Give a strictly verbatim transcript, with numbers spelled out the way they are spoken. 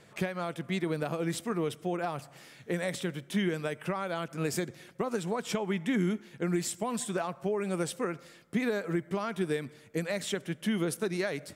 came out to Peter when the Holy Spirit was poured out in Acts chapter two, and they cried out and they said, brothers, what shall we do in response to the outpouring of the Spirit? Peter replied to them in Acts chapter two, verse thirty-eight,